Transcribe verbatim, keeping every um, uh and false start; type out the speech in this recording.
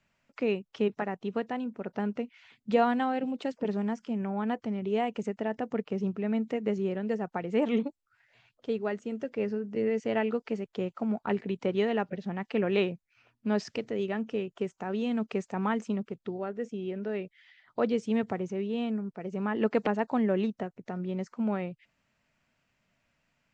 que, que para ti fue tan importante, ya van a haber muchas personas que no van a tener idea de qué se trata porque simplemente decidieron desaparecerlo, que igual siento que eso debe ser algo que se quede como al criterio de la persona que lo lee. No es que te digan que, que está bien o que está mal, sino que tú vas decidiendo de, oye, sí, me parece bien o me parece mal. Lo que pasa con Lolita, que también es como de,